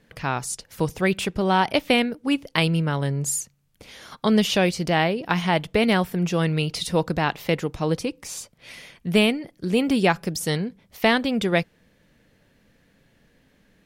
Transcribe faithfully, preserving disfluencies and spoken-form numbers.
Cast for three R R R F M with Amy Mullins. On the show today, I had Ben Eltham join me to talk about federal politics. Then Linda Jakobsen, founding director